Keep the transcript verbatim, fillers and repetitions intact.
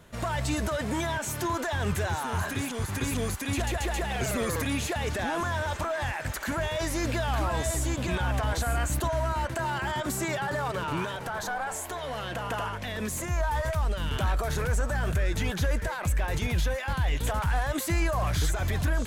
Паті до Дня студента! Зустрічайте мегапроект Crazy Girls! Наташа Ростова та ем сі Альона! Наташа Ростова та ем сі Альона! Також резиденти діджей Тарська, діджей Альт та ем сі Йош! За підтримки